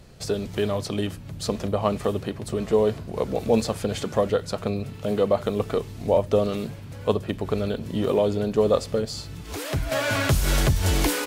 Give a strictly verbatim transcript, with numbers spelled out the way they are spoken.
And being able to leave something behind for other people to enjoy. Once I've finished a project, I can then go back and look at what I've done, and other people can then utilise and enjoy that space.